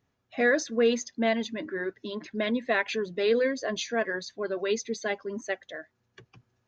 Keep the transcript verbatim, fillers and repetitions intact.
Harris Waste Management Group, Incorporated manufactures balers and shredders for the waste recycling sector.